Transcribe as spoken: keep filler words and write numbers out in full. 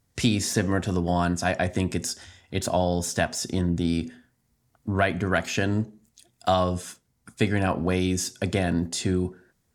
piece similar to the wands. I, I think it's it's all steps in the right direction of figuring out ways, again, to